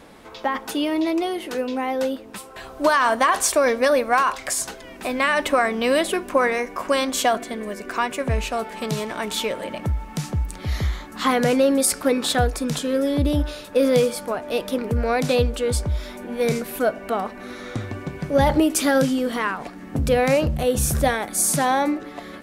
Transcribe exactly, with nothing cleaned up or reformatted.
Back to you in the newsroom, Riley. Wow, that story really rocks. And now to our newest reporter, Quinn Shelton, with a controversial opinion on cheerleading. Hi, my name is Quinn Shelton. Cheerleading is a sport. It can be more dangerous than football. Let me tell you how. During a stunt, some